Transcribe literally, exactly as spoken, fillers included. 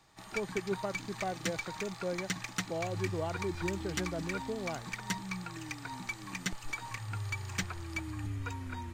conseguiu participar dessa campanha pode doar mediante agendamento online.